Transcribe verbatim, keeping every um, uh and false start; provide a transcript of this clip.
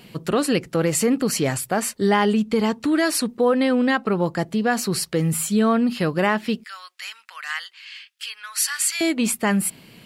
otros lectores entusiastas, la literatura supone una provocativa suspensión geográfica o temporal que nos hace distanciar